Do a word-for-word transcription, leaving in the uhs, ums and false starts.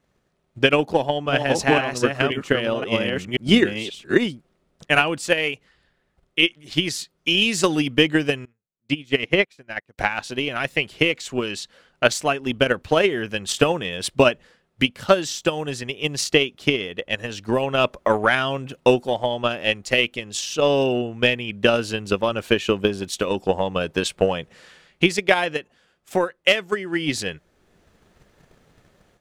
that Oklahoma well, has Oklahoma had on the recruiting trail in years. And I would say it, he's easily bigger than D J Hicks in that capacity, and I think Hicks was a slightly better player than Stone is, but because Stone is an in-state kid and has grown up around Oklahoma and taken so many dozens of unofficial visits to Oklahoma at this point, he's a guy that, for every reason,